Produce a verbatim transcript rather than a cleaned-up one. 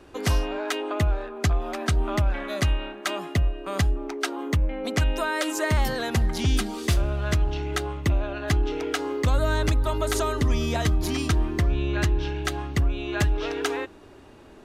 Son real G.